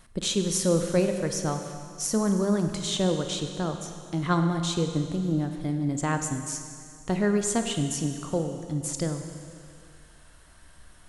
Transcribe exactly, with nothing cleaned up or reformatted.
But she was so afraid of herself, so unwilling to show what she felt, and how much she had been thinking of him in his absence, that her reception seemed cold and still.